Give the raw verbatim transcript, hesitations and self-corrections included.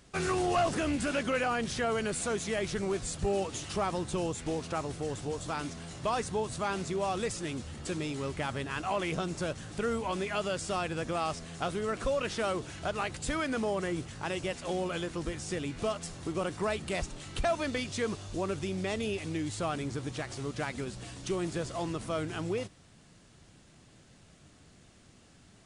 Welcome to the Gridiron Show in association with Sports Travel Tour. Sports Travel for sports fans, by sports fans. You are listening to me, Will Gavin, and Ollie Hunter through on the other side of the glass as we record a show at like two in the morning, and it gets all a little bit silly. But we've got a great guest. Kelvin Beecham, one of the many new signings of the Jacksonville Jaguars, joins us on the phone, and we're